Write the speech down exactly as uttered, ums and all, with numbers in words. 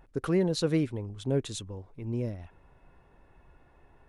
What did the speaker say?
The clearness of evening was noticeable in the air.